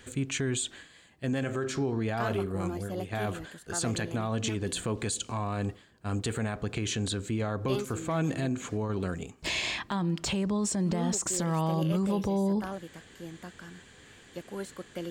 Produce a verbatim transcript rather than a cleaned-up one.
features. And then a virtual reality room where we have some technology that's focused on um, different applications of V R, both for fun and for learning. Um, tables and desks are all movable.